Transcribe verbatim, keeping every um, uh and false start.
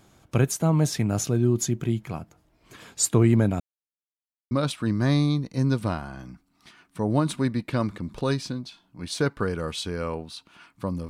Predstavme si nasledujúci príklad. Stojíme na must remain in the vine. For once we become complacent, we separate ourselves from the